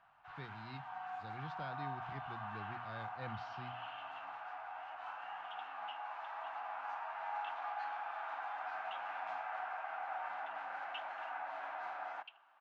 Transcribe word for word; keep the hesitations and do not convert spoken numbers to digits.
férié. Vous avez juste à aller au w w w point r m c